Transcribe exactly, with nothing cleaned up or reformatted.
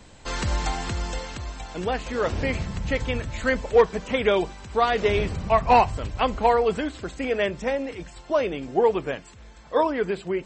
Unless you're a fish, chicken, shrimp, or potato, Fridays are awesome. I'm Carl Azuz for C N N ten explaining world events. Earlier this week,